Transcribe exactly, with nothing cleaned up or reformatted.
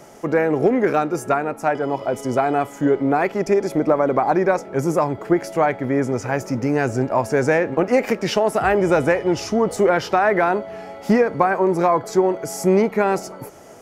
Modellen rumgerannt ist, seinerzeit ja noch als Designer für Nike tätig, mittlerweile bei Adidas. Es ist auch ein Quick Strike gewesen, das heißt, die Dinger sind auch sehr selten. Und ihr kriegt die Chance, einen dieser seltenen Schuhe zu ersteigern, hier bei unserer Auktion Sneakers